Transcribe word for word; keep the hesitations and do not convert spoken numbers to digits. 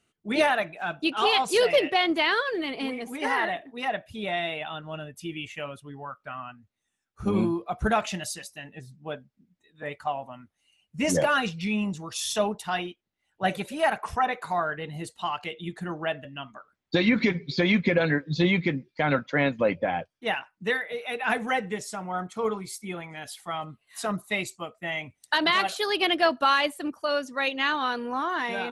We had a, a you can't you can it. bend down and, and we, we had a we had a P A on one of the T V shows we worked on, who mm. a production assistant is what they call them. This yeah. guy's jeans were so tight, like if he had a credit card in his pocket, you could have read the number. So you could so you could under so you could kind of translate that. Yeah, there. And I read this somewhere. I'm totally stealing this from some Facebook thing. I'm but, actually gonna go buy some clothes right now online. Yeah.